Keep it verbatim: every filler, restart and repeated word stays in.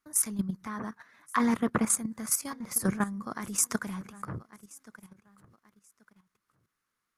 se limitaba a la representación de su rango aristocrático.